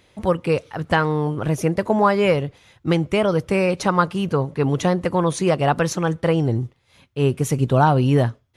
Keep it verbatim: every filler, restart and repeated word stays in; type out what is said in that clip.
porque tan reciente como ayer me entero de este chamaquito que mucha gente conocía, que era personal trainer, eh, que se quitó la vida.